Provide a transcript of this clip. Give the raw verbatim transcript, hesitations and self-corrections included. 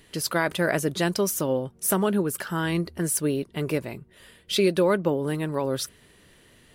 described her as a gentle soul, someone who was kind and sweet and giving. She adored bowling and roller skating.